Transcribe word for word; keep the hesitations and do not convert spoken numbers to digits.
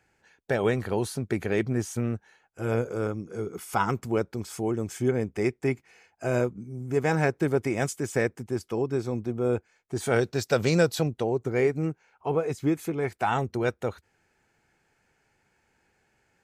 bei allen großen Begräbnissen äh, äh, verantwortungsvoll und führend tätig. Äh, wir werden heute über die ernste Seite des Todes und über das Verhältnis der Wiener zum Tod reden, aber es wird vielleicht da und dort auch